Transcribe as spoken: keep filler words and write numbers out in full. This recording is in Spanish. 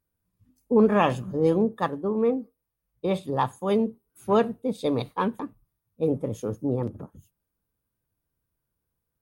Un rasgo de un cardumen es la fuerte semejanza entre sus miembros.